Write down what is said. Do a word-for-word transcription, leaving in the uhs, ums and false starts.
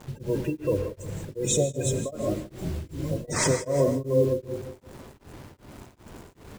There were people, they saw this button, and they said, oh, you're